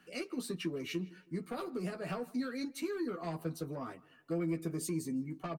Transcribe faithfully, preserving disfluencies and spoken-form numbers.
ankle situation, you probably have a healthier interior offensive line going into the season. You probably